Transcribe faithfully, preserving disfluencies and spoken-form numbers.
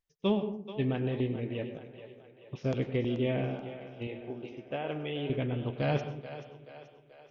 esto de manera inmediata. O sea, requeriría eh, publicitarme, ir ganando casas